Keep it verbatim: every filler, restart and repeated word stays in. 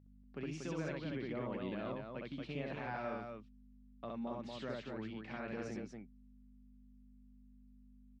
but he's still got to keep it going, you know? Like, he can't have a month stretch where he kind of doesn't